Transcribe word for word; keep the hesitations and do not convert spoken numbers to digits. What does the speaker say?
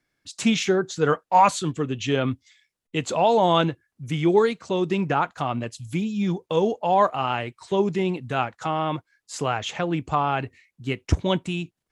t-shirts that are awesome for the gym. It's all on vuori clothing dot com. That's V U O R I clothing dot com slash helipod. Get twenty